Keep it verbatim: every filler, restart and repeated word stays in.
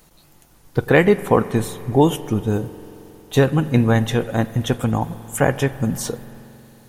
The credit for this goes to the German inventor and entrepreneur Friedrich Münzer.